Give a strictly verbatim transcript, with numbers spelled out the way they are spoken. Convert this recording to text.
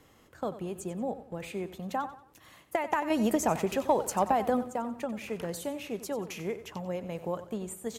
特别节目，我是平章。在大约一个小时之后，乔拜登将正式的宣誓就职，成为美国第四十